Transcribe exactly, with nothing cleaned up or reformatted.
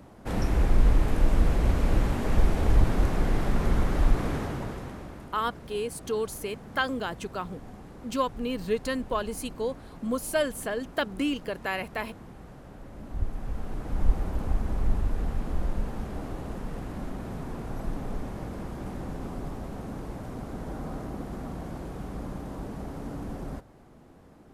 آپ کے اسٹور سے تنگ آ چکا ہوں جو اپنی ریٹرن پالیسی کو مسلسل تبدیل کرتا رہتا ہے۔